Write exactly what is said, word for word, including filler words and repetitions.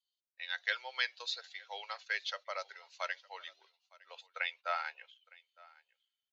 En aquel momento se fijó una fecha para triunfar en Hollywood: los treinta años.